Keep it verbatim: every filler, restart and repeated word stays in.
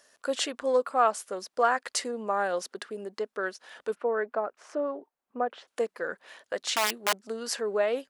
Could she pull across those black two miles between the dippers before it got so much thicker that she would lose her way?